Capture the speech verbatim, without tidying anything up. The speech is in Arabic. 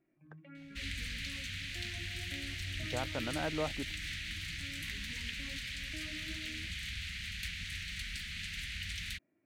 انت عارفه ان انا قاعد لوحدي؟